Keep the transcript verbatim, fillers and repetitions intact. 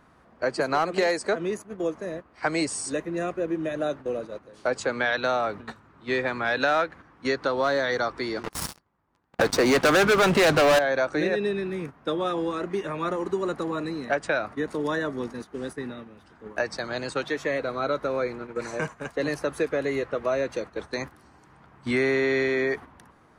अच्छा, नाम क्या है इसका? हमीस भी बोलते हैं, हमीस, लेकिन यहाँ पे अभी मेलाक बोला जाता है। अच्छा, मेलाक, ये है मेलाक, ये तवा इराक़िया। अच्छा, ये तवे पे बनती है तवा इराक़ी? नहीं, नहीं नहीं नहीं तवा वो अरबी, हमारा उर्दू वाला तवा नहीं है। अच्छा, ये तवाया बोलते हैं इसको, वैसे ही नाम है उसको। अच्छा, मैंने सोचा शायद हमारा तवा इन्होंने बनाया। चलें, सबसे पहले ये तवाया चेक करते हैं। ये